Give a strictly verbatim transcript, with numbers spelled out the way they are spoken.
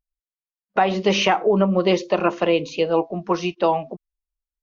Vaig deixar una modesta referència del compositor en comentari.